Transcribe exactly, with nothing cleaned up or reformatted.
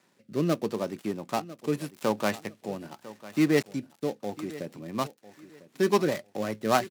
どんなことができるのか少しずつ紹介していくコーナー、キューベースティップスをお送りしたいと思います。ということで、お相手は